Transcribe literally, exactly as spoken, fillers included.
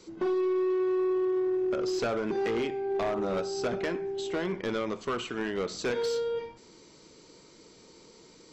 uh, seven, eight on the second string, and then on the first we're going to go six,